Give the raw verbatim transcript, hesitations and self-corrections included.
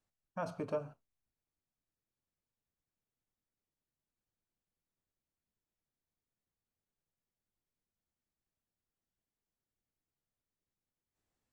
Caspita.